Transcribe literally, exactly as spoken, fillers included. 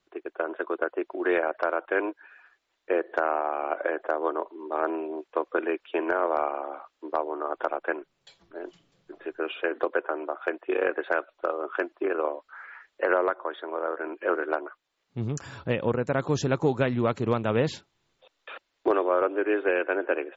eta antzekotatik urea ataraten, eta, eta bueno, ban topelekiena, ba, ba, bueno, ataraten. Eh? Ze topetan, ba, jentie, desagertatu jentie, edo, edo alako izango da euren, euren lana. Uh-huh. Eh, horretarako zelako gailuak eroan da bez? Bueno, ba, oranduriz de danetarik ez.